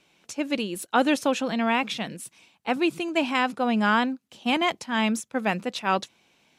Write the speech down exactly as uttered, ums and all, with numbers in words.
activities, other social interactions. Everything they have going on can at times prevent the child